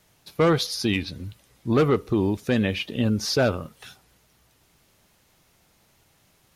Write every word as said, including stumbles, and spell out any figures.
His first season, Liverpool finished in seventh.